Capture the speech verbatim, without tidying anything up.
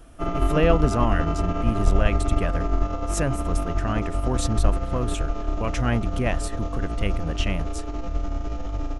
He flailed his arms and beat his legs together, senselessly trying to force himself closer while trying to guess who could have taken the chance.